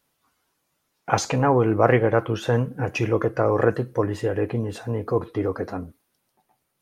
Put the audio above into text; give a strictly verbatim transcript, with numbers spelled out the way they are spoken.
Azken hau elbarri geratu zen atxiloketa aurretik poliziarekin izaniko tiroketan.